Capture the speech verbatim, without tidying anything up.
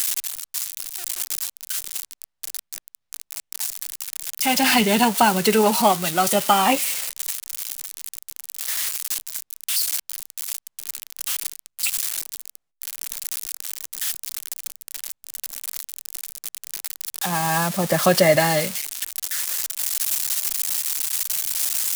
ใช่ ถ้าหายใจทางปากมันจะดูแบบหอบเหมือนเราจะตาย อา พอจะเข้าใจได้